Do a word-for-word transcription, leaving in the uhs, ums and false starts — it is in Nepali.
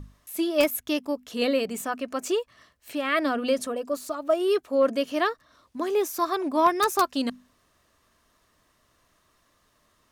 सिएसकेको खेल हेरिसकेपछि फ्यानहरूले छोडेको सबै फोहोर देखेर मैले सहन गर्न सकिनँ।